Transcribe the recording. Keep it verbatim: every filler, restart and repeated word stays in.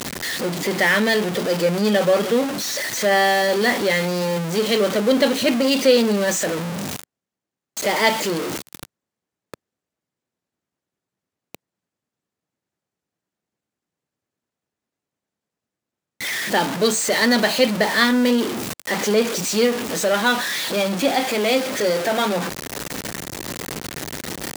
وبتتعمل بتبقى جميلة برضو. فلا يعني دي حلوة. طب وانت بتحب ايه تاني مثلا كأكل؟ طب بص، انا بحب اعمل اكلات كتير بصراحة. يعني في اكلات طبعا